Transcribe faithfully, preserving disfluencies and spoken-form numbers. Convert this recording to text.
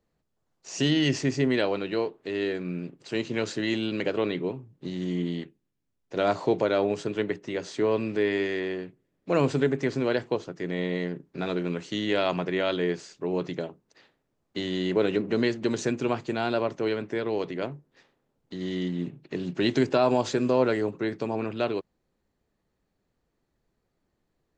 Sí, sí, sí, mira, bueno, yo eh, soy ingeniero civil mecatrónico y trabajo para un centro de investigación de, bueno, un centro de investigación de varias cosas, tiene nanotecnología, materiales, robótica. Y bueno, yo, yo me, yo me centro más que nada en la parte obviamente de robótica. Y el proyecto que estábamos haciendo ahora, que es un proyecto más o menos largo,